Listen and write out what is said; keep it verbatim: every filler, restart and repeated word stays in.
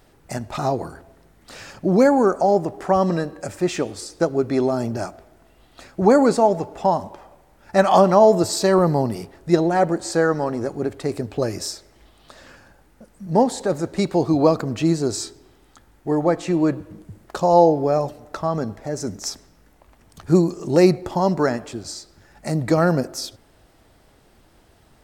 and power. Where were all the prominent officials that would be lined up? Where was all the pomp and on all the ceremony, the elaborate ceremony that would have taken place? Most of the people who welcomed Jesus were what you would call, well, common peasants who laid palm branches and garments